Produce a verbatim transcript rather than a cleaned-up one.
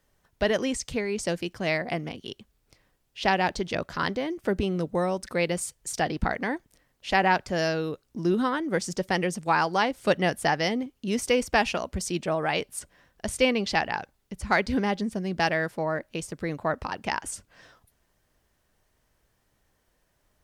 but at least Carrie, Sophie, Claire, and Maggie. Shout out to Joe Condon for being the world's greatest study partner. Shout out to Lujan versus Defenders of Wildlife, footnote seven. You stay special, procedural rights. A standing shout out. It's hard to imagine something better for a Supreme Court podcast.